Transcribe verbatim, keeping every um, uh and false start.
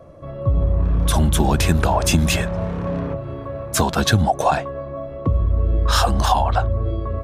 从昨天到今天，走得这么快，很好了。